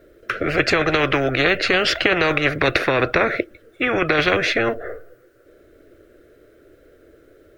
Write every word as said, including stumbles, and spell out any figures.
Wyciągnął długie, ciężkie nogi w botfortach i uderzał się